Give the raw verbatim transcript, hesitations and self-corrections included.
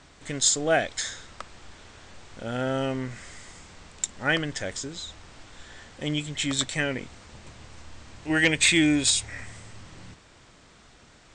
you can select. Um, I'm in Texas, and you can choose a county. We're going to choose